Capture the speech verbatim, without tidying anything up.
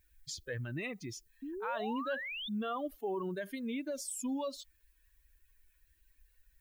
permanentes, ainda não foram definidas suas